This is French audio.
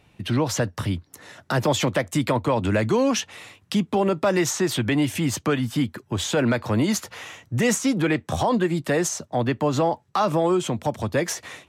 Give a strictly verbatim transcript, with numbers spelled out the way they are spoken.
C'est toujours ça de prix. Intention tactique encore de la gauche, qui, pour ne pas laisser ce bénéfice politique aux seuls macronistes, décide de les prendre de vitesse en déposant avant eux son propre texte,